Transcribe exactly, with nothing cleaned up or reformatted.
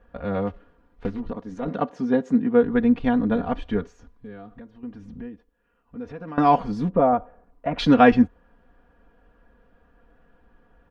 äh, versucht auch das Sand abzusetzen über, über den Kern und dann abstürzt. Ja. Ganz berühmtes Bild. Und das hätte man auch super actionreich